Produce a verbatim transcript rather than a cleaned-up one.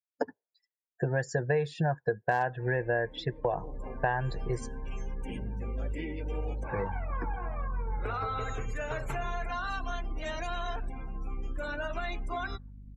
The reservation of the Bad River Chippewa Band is great.